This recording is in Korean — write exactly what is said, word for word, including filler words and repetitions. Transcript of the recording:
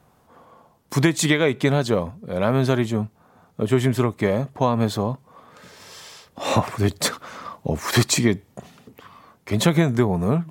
부대찌개가 있긴 하죠. 예, 라면사리 좀 조심스럽게 포함해서. 어, 부대, 어, 부대찌개 괜찮겠는데 오늘?